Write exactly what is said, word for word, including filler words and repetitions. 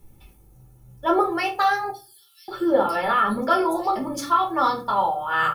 แล้วมึงไม่ตั้งเผื่อไว้ล่ะมึงก็รู้ว่ามึงมึงชอบนอนต่ออ่ะ